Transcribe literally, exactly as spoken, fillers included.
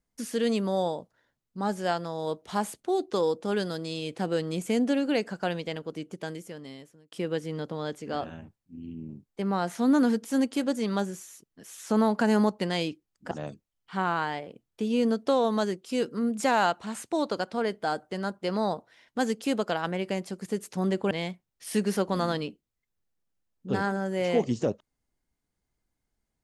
するにも、まずあの、パスポートを取るのに多分にせんドルぐらいかかるみたいなこと言ってたんですよね。そのキューバ人の友達が。ね、うん、で、まあ、そんなの普通のキューバ人、まずそのお金を持ってないから。ね、はい。っていうのと、まずキュ、じゃあ、パスポートが取れたってなっても、まずキューバからアメリカに直接飛んでこれね。すぐそこなのに。うん、なので。飛行機自体